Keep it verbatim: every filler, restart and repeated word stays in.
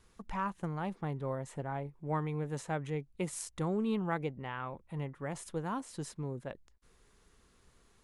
"Your path in life, my Dora," said I, warming with the subject, "is stony and rugged now, and it rests with us to smooth it."